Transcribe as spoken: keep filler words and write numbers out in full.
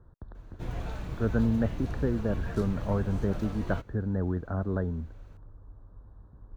Roedden ni'n methu creu fersiwn a oedd yn debyg i bapur newydd ar-lein.